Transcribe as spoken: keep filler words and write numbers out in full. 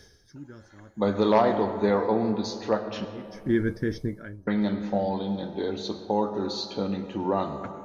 by the light of their own destruction, spring and falling, and their supporters turning to run.